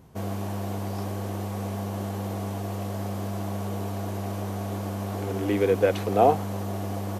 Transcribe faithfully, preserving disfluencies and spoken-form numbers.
I'm going to leave it at that for now.